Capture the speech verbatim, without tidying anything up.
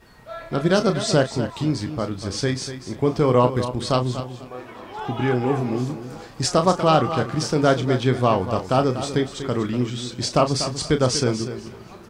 Na virada do século quinze para o dezesseis, enquanto a Europa expulsava os muçulmanos e cobria um novo mundo, estava claro que a cristandade medieval, datada dos tempos carolíngios, estava se despedaçando